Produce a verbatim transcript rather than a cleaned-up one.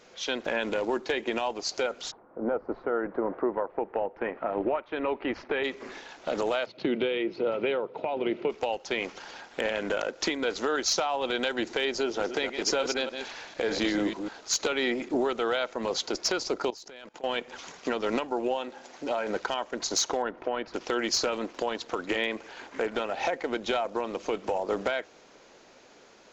and uh, we're taking all the steps necessary to improve our football team. Uh, watching Okie State uh, the last two days, uh, they are a quality football team and a team that's very solid in every phases. I think it's evident as you study where they're at from a statistical standpoint. You know, they're number one uh, in the conference in scoring points at thirty-seven points per game. They've done a heck of a job running the football. They're back